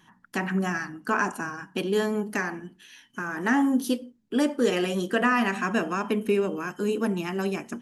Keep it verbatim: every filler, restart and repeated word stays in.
การทำงานก็อาจจะเป็นเรื่องการอ่านั่งคิดเลื่อยเปื่อยอะไรอย่างนี้ก็ได้นะคะแบบว่าเป็นฟีลแบบว่าเอ้ยวันเนี้ยเราอยากจะ